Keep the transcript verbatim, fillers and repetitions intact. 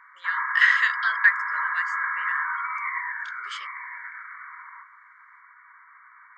Artık o da başladı yani. Bu şekilde.